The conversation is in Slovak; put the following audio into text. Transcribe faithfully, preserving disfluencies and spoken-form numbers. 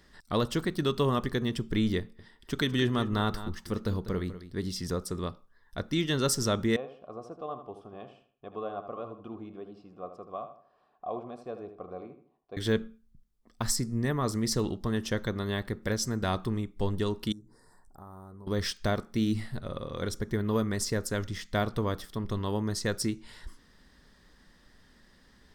Ale čo keď ti do toho napríklad niečo príde? Čo keď budeš mať nádchu štvrtého prvého dvetisícdvadsaťdva a týždeň zase zabiješ a zase to len posunieš, nebodaj na prvého druhého dvetisícdvadsaťdva a už mesiac je v prdeli. Takže asi nemá zmysel úplne čakať na nejaké presné dátumy, pondelky a nové štarty, respektíve nové mesiace a vždy štartovať v tomto novom mesiaci.